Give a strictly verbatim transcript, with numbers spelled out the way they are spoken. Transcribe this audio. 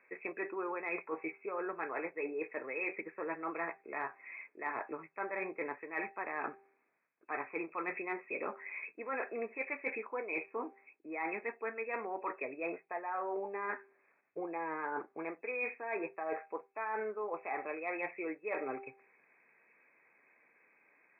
Yo siempre tuve buena disposición, los manuales de I F R S, que son las nombras, la, la, los estándares internacionales para, para hacer informes financieros. Y bueno, y mi jefe se fijó en eso, y años después me llamó porque había instalado una, una, una empresa y estaba exportando, o sea, en realidad había sido el yerno el que